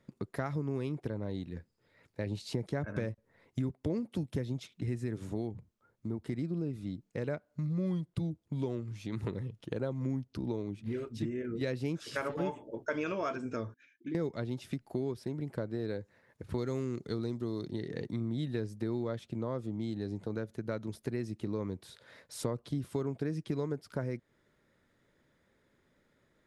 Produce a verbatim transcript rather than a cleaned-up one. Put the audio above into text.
O carro não entra na ilha. A gente tinha que ir a Caramba. pé. E o ponto que a gente reservou, meu querido Levi, era muito longe, moleque. Era muito longe. Meu Tipo, e a Deus. gente Ficaram foi. com- caminhando horas, então. Meu, a gente ficou, sem brincadeira, foram, eu lembro, eh, em milhas, deu acho que nove milhas, então deve ter dado uns treze quilômetros. Só que foram treze quilômetros carregados